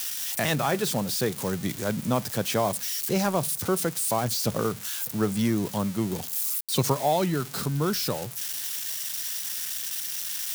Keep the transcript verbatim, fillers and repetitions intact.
And I just want to say, Corey, not to cut you off, they have a perfect five-star review on Google. So for all your commercial